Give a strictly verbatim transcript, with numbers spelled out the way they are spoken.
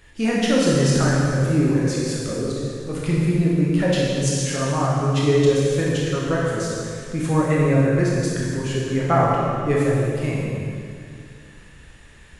He had chosen his time with a view, as he supposed, of conveniently catching Missus Charmant when she had just finished her breakfast, before any other business people should be about, if any came.